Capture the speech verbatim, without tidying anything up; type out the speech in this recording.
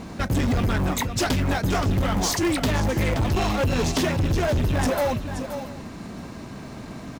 To your manner, chatting that done grammar. Street navigator, bottomless, check the journey planner.